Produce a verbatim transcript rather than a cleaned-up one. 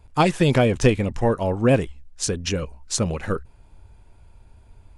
"I think I have taken a part already," said Joe, somewhat hurt.